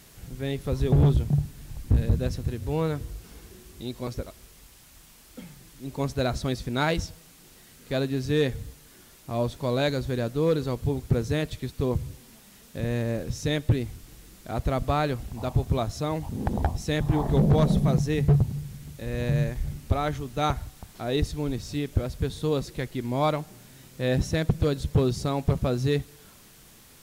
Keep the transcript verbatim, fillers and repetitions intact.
vem fazer uso é, dessa tribuna em, considera em considerações finais. Quero dizer aos colegas vereadores, ao público presente, que estou é, sempre a trabalho da população, sempre o que eu posso fazer é, para ajudar a esse município, as pessoas que aqui moram, é, sempre estou à disposição para fazer